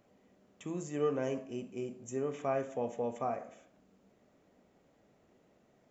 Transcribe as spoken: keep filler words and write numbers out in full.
two zero nine eight eight zero five four four five